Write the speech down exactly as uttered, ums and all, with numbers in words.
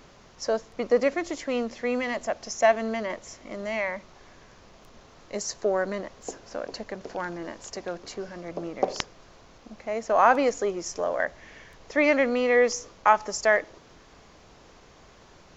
So the difference between three minutes up to seven minutes in there is four minutes. So it took him four minutes to go two hundred meters. Okay, so obviously he's slower. three hundred meters off the start